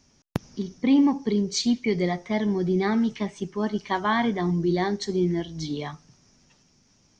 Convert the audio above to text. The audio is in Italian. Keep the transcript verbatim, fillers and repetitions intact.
Il primo principio della termodinamica si può ricavare da un bilancio di energia.